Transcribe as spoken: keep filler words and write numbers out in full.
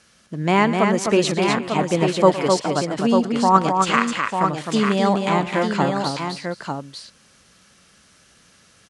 The man from the space camp had been the focus of a three-pronged attack from a female and her cubs.